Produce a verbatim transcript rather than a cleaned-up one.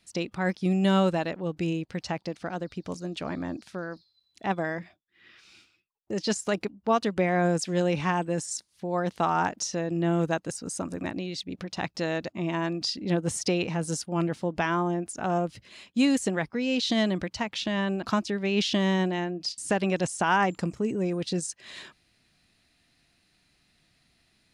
state park, you know that it will be protected for other people's enjoyment forever. It's just like Walter Barrows really had this forethought to know that this was something that needed to be protected. And, you know, the state has this wonderful balance of use and recreation and protection, conservation, and setting it aside completely, which is